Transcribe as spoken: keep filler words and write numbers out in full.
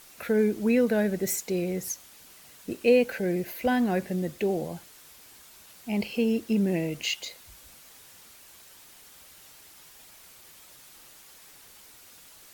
crew wheeled over the stairs, the air crew flung open the door, and he emerged.